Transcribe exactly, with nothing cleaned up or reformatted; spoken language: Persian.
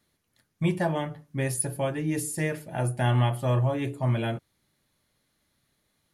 میتوان به استفادهی صرف از نرم افزارهای کاملا